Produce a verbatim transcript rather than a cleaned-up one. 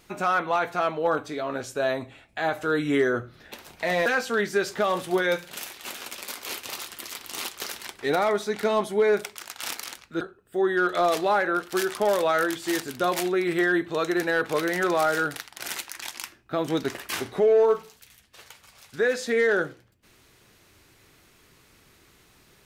One-time lifetime warranty on this thing after a year. And accessories this comes with, it obviously comes with the for your uh, lighter, for your car lighter. You see it's a double lead here. You plug it in there, plug it in your lighter. Comes with the, the cord. This here